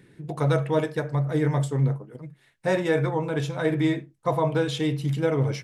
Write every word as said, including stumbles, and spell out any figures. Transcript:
bu kadar tuvalet yapmak, ayırmak zorunda kalıyorum. Her yerde onlar için ayrı bir kafamda şey tilkiler dolaşıyor.